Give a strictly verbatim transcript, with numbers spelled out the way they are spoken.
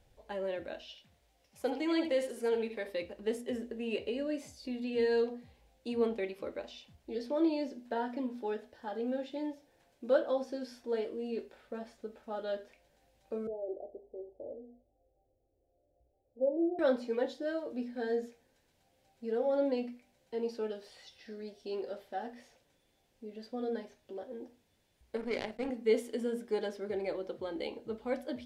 eyeliner brush. Something like this is going to be perfect. This is the A O A Studio E one thirty-four brush. You just want to use back and forth patting motions, but also slightly press the product around at the same time. Don't move it around too much though, because you don't want to make any sort of streaking effects. You just want a nice blend. Okay, I think this is as good as we're gonna get with the blending. The parts up